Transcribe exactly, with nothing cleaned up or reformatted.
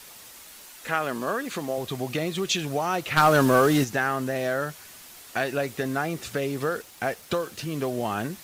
Kyler Murray for multiple games, which is why Kyler Murray is down there at like the ninth favorite at thirteen to one.